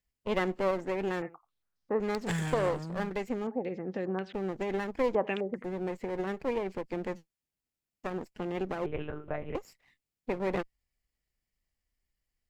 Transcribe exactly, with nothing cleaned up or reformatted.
eran todos de blanco. Pues nos, todos, Ah, hombres y mujeres, entonces nos fuimos de blanco y ella también se puso un vestido blanco y ahí fue que empezamos con el baile, los bailes, que fueron